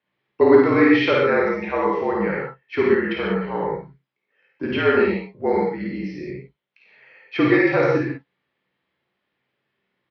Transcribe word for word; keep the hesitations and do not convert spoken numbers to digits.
But with the latest shutdowns in California, she'll be returning home. The journey won't be easy. She'll get tested